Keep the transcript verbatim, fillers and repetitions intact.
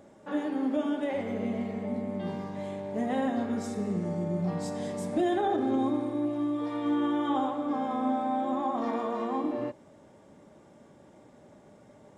I've been running ever since. It's been a long